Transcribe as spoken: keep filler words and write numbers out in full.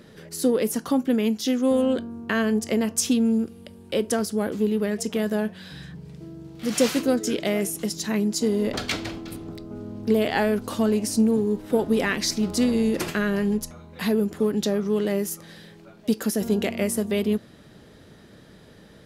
So it's a complementary role, and in a team it does work really well together. The difficulty is, is trying to let our colleagues know what we actually do and how important our role is, because I think it is a very